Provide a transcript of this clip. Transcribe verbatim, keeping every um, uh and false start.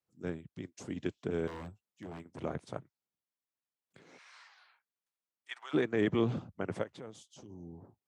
they've been treated uh, during the lifetime. It will enable manufacturers to